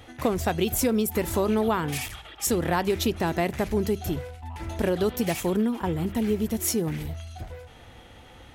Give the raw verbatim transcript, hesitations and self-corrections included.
con Fabrizio mister Forno One su radio città aperta punto it. Prodotti da forno a lenta lievitazione.